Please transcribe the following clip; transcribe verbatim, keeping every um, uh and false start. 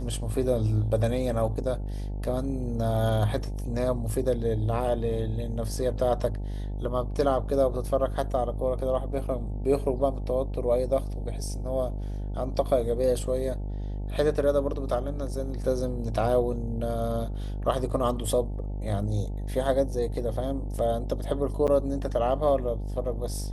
مش مفيدة بدنيا أو كده. كمان آه، حتة إن هي مفيدة للعقل، للنفسية بتاعتك. لما بتلعب كده وبتتفرج حتى على كورة كده، الواحد بيخرج بيخرج بقى من التوتر وأي ضغط، وبيحس إن هو عنده طاقة إيجابية شوية. حتة الرياضة برضو بتعلمنا ازاي نلتزم، نتعاون، آه، الواحد يكون عنده صبر، يعني في حاجات زي كده، فاهم؟ فأنت بتحب الكورة إن أنت تلعبها ولا بتتفرج بس؟